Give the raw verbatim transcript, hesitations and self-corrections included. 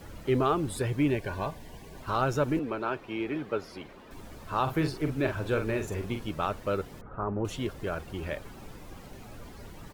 इमाम ज़हबी ने कहा, हाज़ा मिन मनाकीरिल बज़्ज़ी। हाफिज़ इब्न हजर ने ज़हबी की बात पर खामोशी इख्तियार की है।